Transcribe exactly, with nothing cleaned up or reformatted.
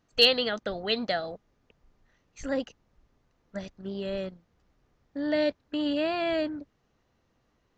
standing out the window. He's like, let me in. Let me in.